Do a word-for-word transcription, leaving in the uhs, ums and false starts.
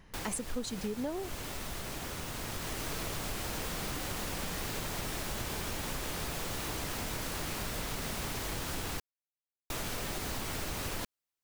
I suppose you did know?